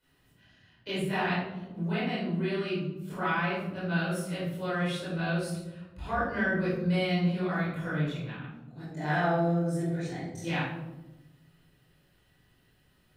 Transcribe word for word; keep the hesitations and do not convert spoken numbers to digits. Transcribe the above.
is that women really thrive the most and flourish the most partnered with men who are encouraging that. one thousand percent. Yeah.